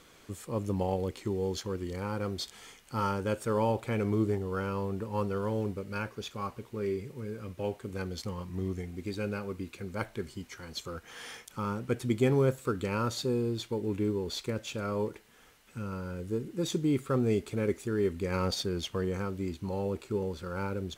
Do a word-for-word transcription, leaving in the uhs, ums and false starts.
of, of the molecules or the atoms, uh, that they're all kind of moving around on their own, but macroscopically a bulk of them is not moving, because then that would be convective heat transfer. Uh, but to begin with, for gases, what we'll do, we'll sketch out, uh, the, this would be from the kinetic theory of gases, where you have these molecules or atoms